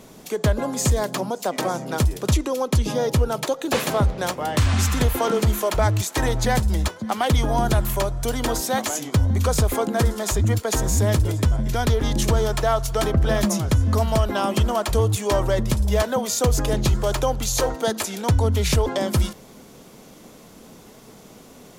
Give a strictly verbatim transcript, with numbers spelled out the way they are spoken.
Get that know me say I come out apart now, but you don't want to hear it when I'm talking the fact now. You still follow me for back, you still check me. Am I the one at for Tori most sexy? Because of ordinary message when person sent me. You don't reach where your doubts don't plenty. Come on now, you know I told you already. Yeah, I know it's so sketchy, but don't be so petty. No go to show envy.